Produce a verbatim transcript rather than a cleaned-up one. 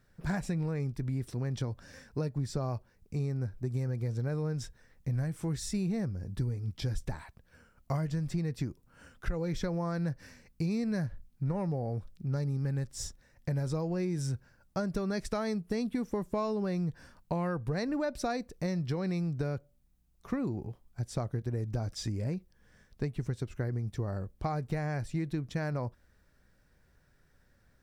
passing lane to be influential like we saw in the game against the Netherlands, and I foresee him doing just that. Argentina two, Croatia one in normal ninety minutes. And as always, until next time, thank you for following our brand new website and joining the crew at soccer today dot c a. Thank you for subscribing to our podcast, YouTube channel,